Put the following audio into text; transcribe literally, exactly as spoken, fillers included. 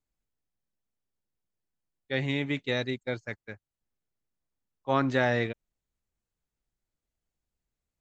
कहीं भी कैरी कर सकते हैं। कौन जाएगा?